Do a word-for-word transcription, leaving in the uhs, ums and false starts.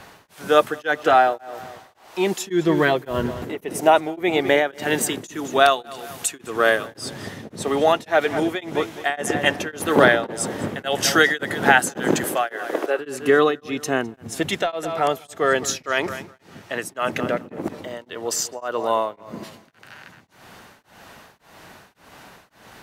the projectile into the railgun. If it's not moving, it may have a tendency to weld to the rails. So we want to have it moving but as it enters the rails, and that will trigger the capacitor to fire. That is Garolite G ten. It's fifty thousand pounds per square inch strength, and it's non-conductive, and it will slide along.